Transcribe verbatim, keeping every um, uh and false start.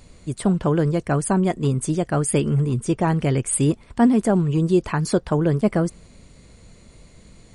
熱衷討論一九三一年至一九四五年之間嘅歷史，但係就唔願意坦率討論一九。